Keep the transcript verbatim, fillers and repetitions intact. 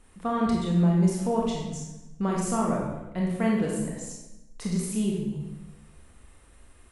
vantage of my misfortunes, my sorrow and friendlessness, to deceive me.